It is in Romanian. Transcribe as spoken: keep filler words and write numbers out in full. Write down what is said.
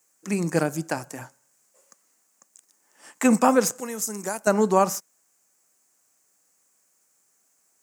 prin gravitatea. Când Pavel spune eu sunt gata, nu doar